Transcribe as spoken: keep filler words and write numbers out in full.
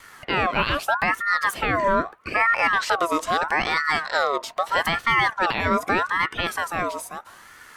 Um, actually, basically just how home ownership is attainable at a young age, because I found when I was growing up, yes, as I was just saying,